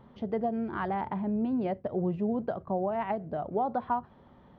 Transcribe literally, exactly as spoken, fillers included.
مشددا على أهمية وجود قواعد واضحة